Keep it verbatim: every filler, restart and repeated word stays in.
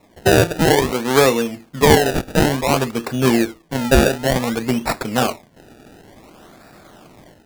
All hours of rowing, Dole climbed out of the canoe and bore down on the beach canal.